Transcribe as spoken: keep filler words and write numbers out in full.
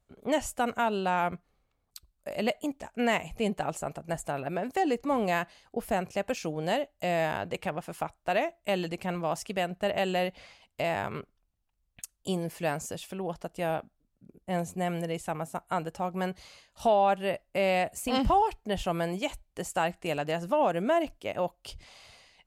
nästan alla, eller inte, nej det är inte alls sant att nästan alla, men väldigt många offentliga personer, eh, det kan vara författare eller det kan vara skribenter eller eh, influencers, förlåt att jag ens nämner det i samma andetag, men har eh, sin mm. partner som en jättestark del av deras varumärke och